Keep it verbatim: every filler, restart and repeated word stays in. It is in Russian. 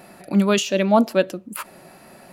У него еще ремонт в это